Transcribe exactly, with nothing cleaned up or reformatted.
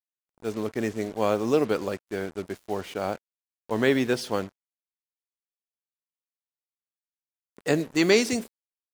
Doesn't look anything, well, a little bit like the, the before shot. Or maybe this one. And the amazing